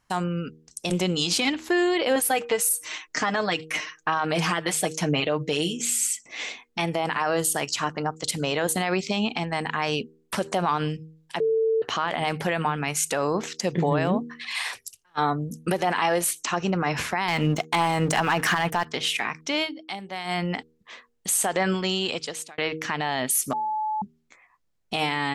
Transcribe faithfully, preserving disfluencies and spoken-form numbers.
some Indonesian food. It was like this kind of like um it had this like tomato base, and then I was like chopping up the tomatoes and everything, and then I put them on a pot and I put them on my stove to boil. Mm-hmm. Um, but then I was talking to my friend, and um, I kind of got distracted, and then suddenly it just started kind of smoking, and